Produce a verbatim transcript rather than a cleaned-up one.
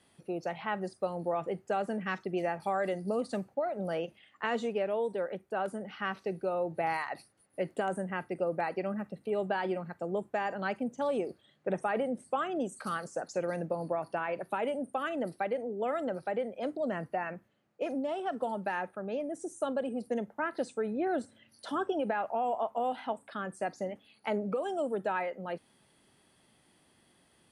foods. I have this bone broth. It doesn't have to be that hard. And most importantly, as you get older, it doesn't have to go bad. It doesn't have to go bad. You don't have to feel bad. You don't have to look bad. And I can tell you that if I didn't find these concepts that are in the bone broth diet, if I didn't find them, if I didn't learn them, if I didn't implement them, it may have gone bad for me. And this is somebody who's been in practice for years talking about all, all health concepts and, and going over diet and life.